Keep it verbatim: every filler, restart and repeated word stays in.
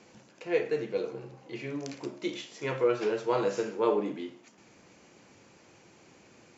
character development if you could teach Singaporean students one lesson what would it be